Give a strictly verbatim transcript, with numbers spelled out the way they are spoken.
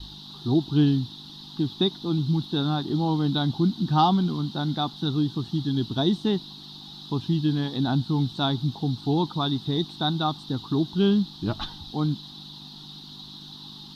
Klobrillen gesteckt und ich musste dann halt immer, wenn dann Kunden kamen und dann gab es natürlich verschiedene Preise, verschiedene in Anführungszeichen Komfort-, Qualitätsstandards der Klobrillen. Ja. Und